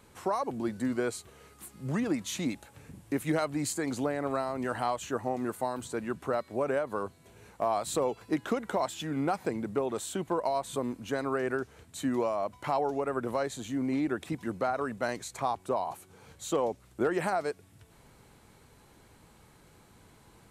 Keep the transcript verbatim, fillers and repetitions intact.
probably do this really cheap. If you have these things laying around your house, your home, your farmstead, your prep, whatever. Uh, so it could cost you nothing to build a super awesome generator to uh, power whatever devices you need or keep your battery banks topped off. So there you have it.